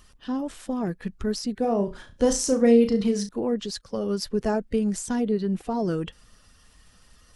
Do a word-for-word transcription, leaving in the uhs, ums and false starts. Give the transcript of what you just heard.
How far could Percy go, thus arrayed in his gorgeous clothes, without being sighted and followed?